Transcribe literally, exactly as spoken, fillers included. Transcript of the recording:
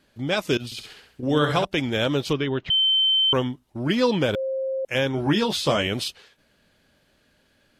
methods were helping them, and so they were from real medicine and real science